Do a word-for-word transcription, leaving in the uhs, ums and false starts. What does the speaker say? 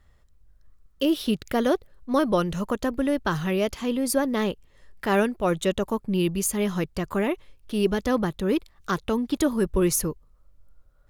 এই শীতকালত মই বন্ধ কটাবলৈ পাহাৰীয়া ঠাইলৈ যোৱা নাই কাৰণ পৰ্যটকক নিৰ্বিচাৰে হত্যা কৰাৰ কেইবাটাও বাতৰিত আতংকিত হৈ পৰিছোঁ।